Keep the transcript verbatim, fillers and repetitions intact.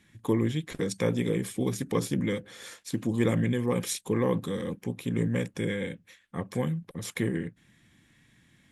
psychologique, euh, c'est-à-dire il faut si possible, si vous pouvez l'amener voir un psychologue euh, pour qu'il le mette euh, à point parce que